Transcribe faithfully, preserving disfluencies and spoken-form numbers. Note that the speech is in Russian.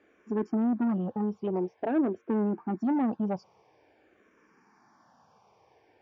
быть наиболее уязвимым странам столь необходимую и заслуженную